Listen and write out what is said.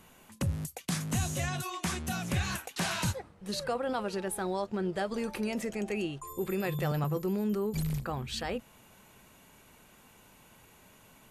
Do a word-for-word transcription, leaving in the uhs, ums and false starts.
Descobre a nova geração Walkman W quinhentos e oitenta i, o primeiro telemóvel do mundo com Shake.